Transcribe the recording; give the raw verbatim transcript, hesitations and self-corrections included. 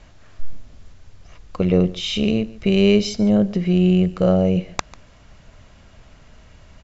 включи песню двигай